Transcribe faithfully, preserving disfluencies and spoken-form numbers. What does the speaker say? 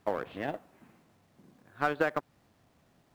hours. Yep. How does that compare?